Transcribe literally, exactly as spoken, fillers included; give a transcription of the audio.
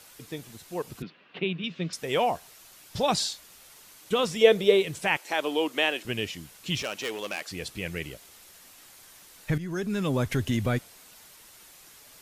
good thing for the sport because K D thinks they are. Plus, does the N B A, in fact, have a load management issue? Keyshawn J. Willimax, E S P N Radio. Have you ridden an electric e-bike?